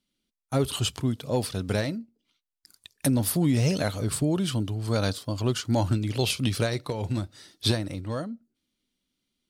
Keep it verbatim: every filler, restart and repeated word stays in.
uitgesproeid over het brein. En dan voel je je heel erg euforisch, want de hoeveelheid van gelukshormonen die los van die vrijkomen zijn enorm.